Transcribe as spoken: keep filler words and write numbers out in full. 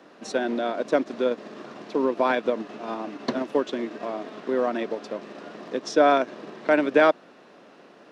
and uh, attempted to to revive them, um, and unfortunately uh, we were unable to. It's uh, kind of adapt.